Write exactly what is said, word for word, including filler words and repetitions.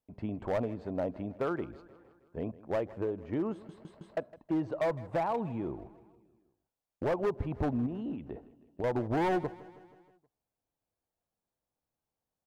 nineteen twenties and nineteen thirties. Think like the Jews. That is of value. What will people need? Well, the world